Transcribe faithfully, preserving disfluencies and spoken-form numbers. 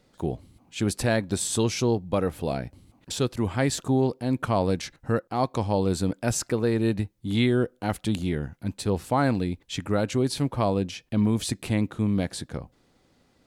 Cool. She was tagged the social butterfly. So through high school and college, her alcoholism escalated year after year until finally she graduates from college and moves to Cancun, Mexico.